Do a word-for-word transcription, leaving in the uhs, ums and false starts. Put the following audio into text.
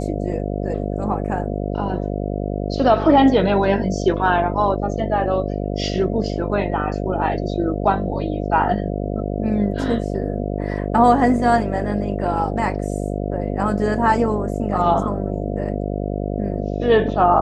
喜剧，对，很好看啊。是的，《破产姐妹》我也很喜欢，然后到现在都时不时会拿出来就是观摩一番。嗯，确实。然后我很喜欢里面的那个 Max， 对，然后觉得他又性感又聪明，啊、对，嗯，是的。